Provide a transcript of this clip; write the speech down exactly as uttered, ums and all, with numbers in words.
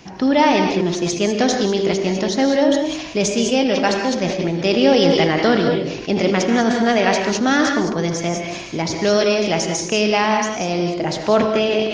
Factura entre unos seiscientos y mil trescientos euros, le siguen los gastos de cementerio y el tanatorio, entre más de una docena de gastos más, como pueden ser las flores, las esquelas, el transporte,